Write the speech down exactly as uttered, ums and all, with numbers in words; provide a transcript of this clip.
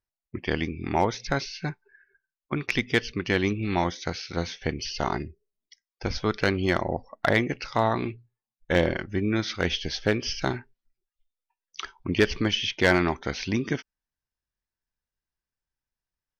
mit der linken Maustaste und klicke jetzt mit der linken Maustaste das Fenster an. Das wird dann hier auch eingetragen, äh, Windows rechtes Fenster. Und jetzt möchte ich gerne noch das linke